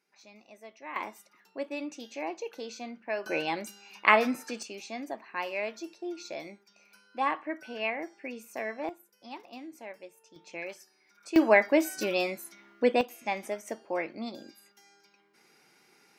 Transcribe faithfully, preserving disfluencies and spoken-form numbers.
Is addressed within teacher education programs at institutions of higher education that prepare pre-service and in-service teachers to work with students with extensive support needs.